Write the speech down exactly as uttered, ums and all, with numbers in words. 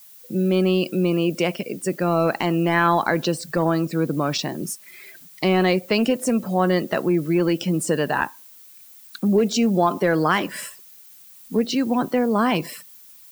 many, many decades ago and now are just going through the motions. And I think it's important that we really consider that. Would you want their life? Would you want their life?